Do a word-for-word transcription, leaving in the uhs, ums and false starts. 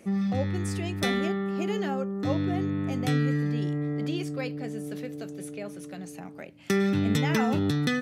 open string for hit, hit a note, open, and then hit the D. The D is great because it's the fifth of the scales. It's going to sound great. And now